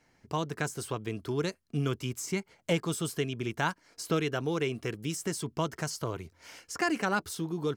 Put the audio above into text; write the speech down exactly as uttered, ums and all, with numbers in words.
Podcast su avventure, notizie, ecosostenibilità, storie d'amore e interviste su Podcast Story. Scarica l'app su Google